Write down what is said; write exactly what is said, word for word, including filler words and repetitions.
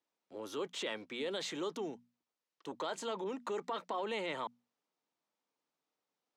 म्हजो चॅम्पियन आशिल्लो तूं. तुकाच लागून करपाक पावलें हें हांव.